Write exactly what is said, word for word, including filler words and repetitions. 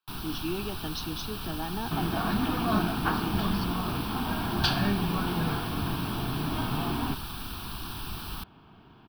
Inclusió i atenció ciutadana al davant de les necessitats.